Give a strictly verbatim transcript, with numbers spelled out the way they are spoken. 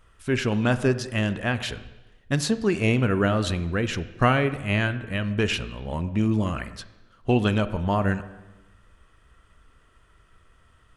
official methods and action, and simply aim at arousing racial pride and ambition along new lines, holding up a modern